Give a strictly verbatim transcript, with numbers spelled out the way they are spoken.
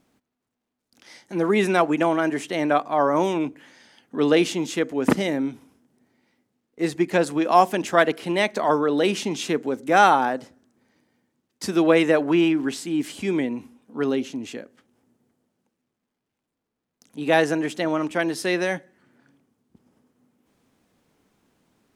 And the reason that we don't understand our own relationship with Him is because we often try to connect our relationship with God to the way that we receive human relationship. You guys understand what I'm trying to say there?